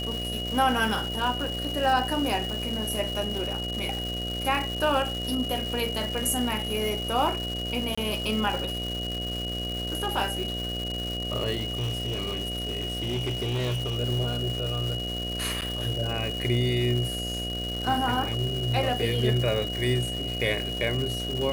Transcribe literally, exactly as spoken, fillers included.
poquito. No, no, no, te, va a, te la va a cambiar para que no sea tan dura. Mira, ¿qué actor interpreta el personaje de Thor en, en Marvel? Está fácil. Ay, ¿cómo se llama este? Sí, que tiene a Thunderman y toda la onda. Onda, Chris. Ajá. Es bien raro, Chris Hemsworth.